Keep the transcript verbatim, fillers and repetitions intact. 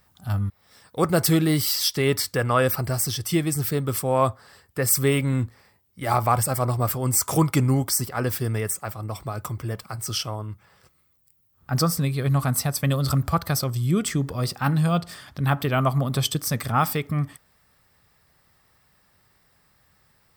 Ähm. Und natürlich steht der neue Fantastische Tierwesen-Film bevor. Deswegen, ja, war das einfach nochmal für uns Grund genug, sich alle Filme jetzt einfach nochmal komplett anzuschauen. Ansonsten lege ich euch noch ans Herz, wenn ihr unseren Podcast auf YouTube euch anhört, dann habt ihr da nochmal unterstützende Grafiken.